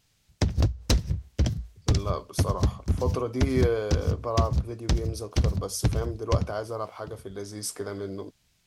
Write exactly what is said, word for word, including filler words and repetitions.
لا بصراحة الفترة دي آه، بلعب فيديو جيمز أكتر، بس فاهم دلوقتي عايز ألعب حاجة في اللذيذ كده منه.